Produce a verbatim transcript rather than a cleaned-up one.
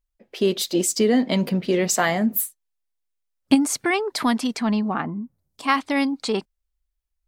PhD student in computer science. In spring twenty twenty-one, Catherine J.